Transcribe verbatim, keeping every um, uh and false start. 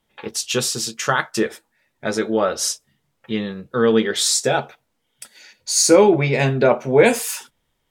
It's just as attractive as it was in an earlier step. So we end up with